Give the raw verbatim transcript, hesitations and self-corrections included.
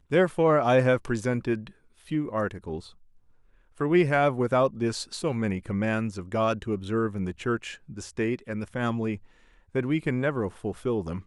Therefore I have presented few articles. For we have without this so many commands of God to observe in the church, the state, and the family, that we can never fulfill them.